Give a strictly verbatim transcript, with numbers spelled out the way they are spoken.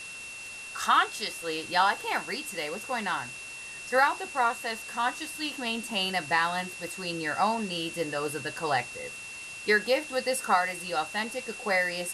consciously, y'all, I can't read today. What's going on? Throughout the process, consciously maintain a balance between your own needs and those of the collective. Your gift with this card is the authentic Aquarius